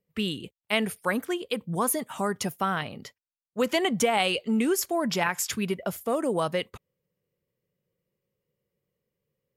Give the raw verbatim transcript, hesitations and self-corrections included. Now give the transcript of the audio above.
be, and frankly, it wasn't hard to find. Within a day, News four Jax tweeted a photo of it